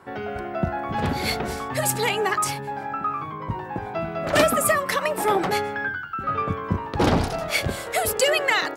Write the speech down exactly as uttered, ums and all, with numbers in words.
Who's playing that? Where's the sound coming from? Who's doing that?